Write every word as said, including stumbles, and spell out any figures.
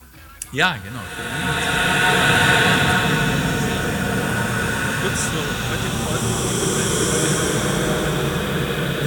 Ja, genau. Kurz zur heutigen Folge.